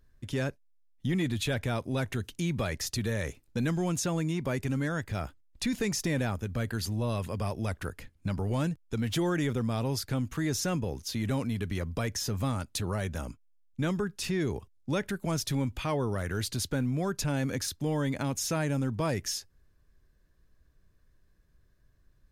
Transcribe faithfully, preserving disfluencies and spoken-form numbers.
Yet, you need to check out Lectric E-Bikes today, the number one selling e-bike in America. Two things stand out that bikers love about Lectric. Number one, the majority of their models come pre-assembled, so you don't need to be a bike savant to ride them. Number two, Lectric wants to empower riders to spend more time exploring outside on their bikes.